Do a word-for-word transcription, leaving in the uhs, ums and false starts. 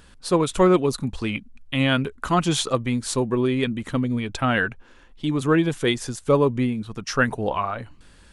So his toilet was complete, and, conscious of being soberly and becomingly attired, he was ready to face his fellow beings with a tranquil eye.